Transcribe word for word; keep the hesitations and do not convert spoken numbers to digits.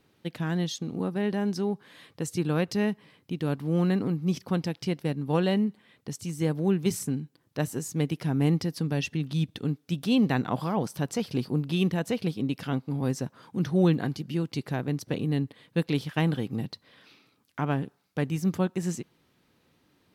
amerikanischen Urwäldern so, dass die Leute, die dort wohnen und nicht kontaktiert werden wollen, dass die sehr wohl wissen, dass es Medikamente zum Beispiel gibt. Und die gehen dann auch raus tatsächlich und gehen tatsächlich in die Krankenhäuser und holen Antibiotika, wenn es bei ihnen wirklich reinregnet. Aber bei diesem Volk ist es